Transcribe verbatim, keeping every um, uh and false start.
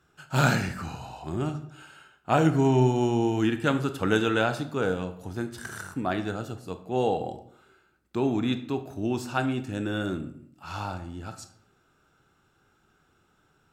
아이고, 어? 아이고, 이렇게 하면서 절레절레 하실 거예요. 고생 참 많이들 하셨었고, 또 우리 또 고삼이 되는, 아, 이 학생,